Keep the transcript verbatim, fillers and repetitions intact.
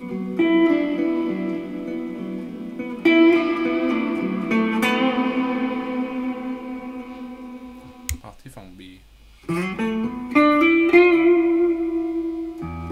ที่ฝั่ง B